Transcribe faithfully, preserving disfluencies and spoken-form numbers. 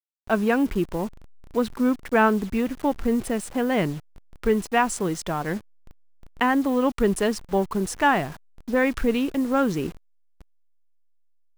of young people was grouped round the beautiful Princess Helene, Prince Vasily's daughter, and the little Princess Bolkonskaya, very pretty and rosy.